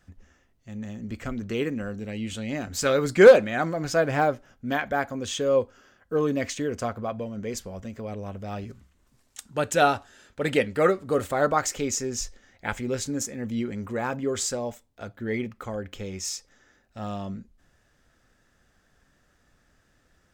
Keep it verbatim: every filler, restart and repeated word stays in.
and, and become the data nerd that I usually am. So it was good, man. I'm, I'm excited to have Matt back on the show early next year to talk about Bowman baseball. I think he'll add a lot of value. But uh, but again, go to go to Firebox Cases after you listen to this interview and grab yourself a graded card case. Um,